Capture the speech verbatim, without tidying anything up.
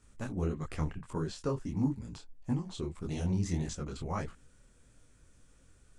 That would have accounted for his stealthy movements and also for the uneasiness of his wife.